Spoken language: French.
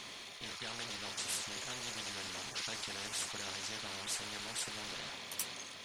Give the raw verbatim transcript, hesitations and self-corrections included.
Il permet d'identifier individuellement chaque élève scolarisé dans l'enseignement secondaire.